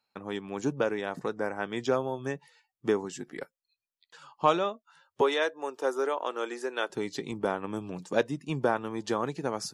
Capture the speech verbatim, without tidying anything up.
های موجود برای افراد در همه جوامع به وجود بیاد. حالا باید منتظر آنالیز نتایج این برنامه موند و دید این برنامه جهانی که توسط